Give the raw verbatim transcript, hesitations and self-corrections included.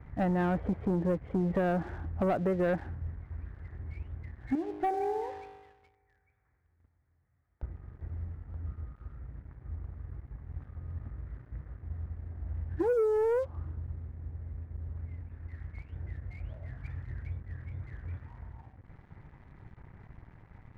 And now she seems like she's uh, a lot bigger. Hey, bunny. Hello.